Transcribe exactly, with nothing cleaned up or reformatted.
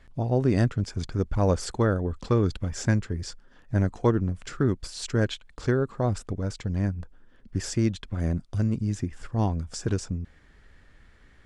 All the entrances to the palace square were closed by sentries, and a cordon of troops stretched clear across the western end, besieged by an uneasy throng of citizens.